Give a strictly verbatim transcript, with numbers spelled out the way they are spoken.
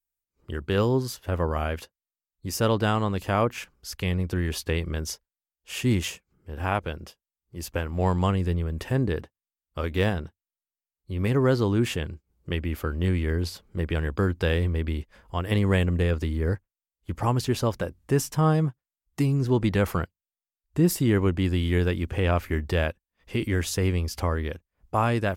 Your bills have arrived. You settle down on the couch, scanning through your statements. Sheesh, it happened. You spent more money than you intended. Again. You made a resolution, maybe for New Year's, maybe on your birthday, maybe on any random day of the year. You promised yourself that this time, things will be different. This year would be the year that you pay off your debt, hit your savings target, buy that